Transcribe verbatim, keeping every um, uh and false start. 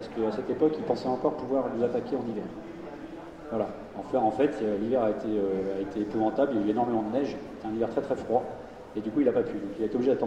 Parce qu'à cette époque, ils pensaient encore pouvoir nous attaquer en hiver. Voilà. En fait, l'hiver a été, euh, a été épouvantable, il y a eu énormément de neige, c'était un hiver très très froid, et du coup il n'a pas pu. Donc il a été obligé d'attendre.